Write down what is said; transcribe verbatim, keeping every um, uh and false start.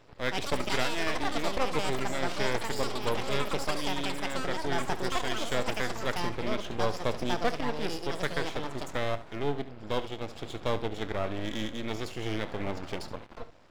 o jakieś tam zgranie i naprawdę powinno się, się bardzo dobrze. Czasami brakuje tego przejścia, tak jak z Zakiem ten mecz chyba ostatni. Taki jest to taka siatkówka, lub dobrze nas przeczytał, dobrze grali i, i na zasłużyli na pewno zwycięstwo.